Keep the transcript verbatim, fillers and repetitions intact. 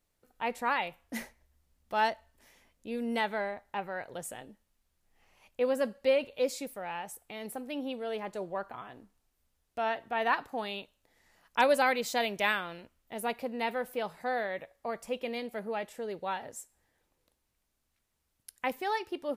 I try, but you never, ever listen. It was a big issue for us and something he really had to work on. But by that point, I was already shutting down as I could never feel heard or taken in for who I truly was. I feel like people